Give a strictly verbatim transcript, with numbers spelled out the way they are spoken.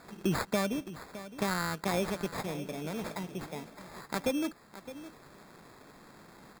històric que, que és aquest centre, no? Els artistes. Aquest